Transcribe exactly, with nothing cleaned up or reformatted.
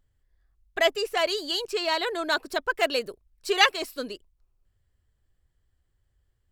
ప్రతిసారీ ఏం చెయ్యాలో నువ్వు నాకు చెప్పక్కర్లేదు. చిరాకేస్తుంది.